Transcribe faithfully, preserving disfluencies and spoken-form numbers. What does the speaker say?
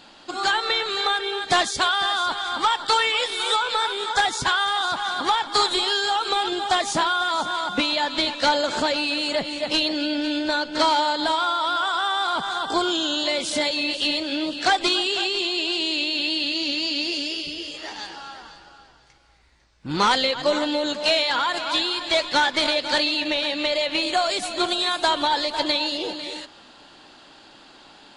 मालिकुल मुल्के हर चीज दे कादिर करीम है मेरे वीरो, इस दुनिया दा मालिक नहीं।